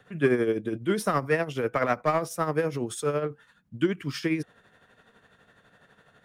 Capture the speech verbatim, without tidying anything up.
plus de, de deux cents verges par la passe, cent verges au sol, deux touchés.